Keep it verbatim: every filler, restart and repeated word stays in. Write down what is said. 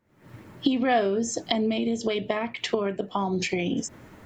He rose and made his way back toward the palm trees.